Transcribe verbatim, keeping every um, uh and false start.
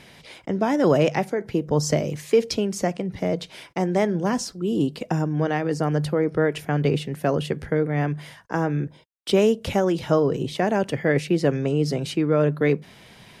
And by the way, I've heard people say fifteen second pitch. And then last week, um, when I was on the Tory Burch Foundation Fellowship Program, um, J. Kelly Hoey, shout out to her. She's amazing. She wrote a great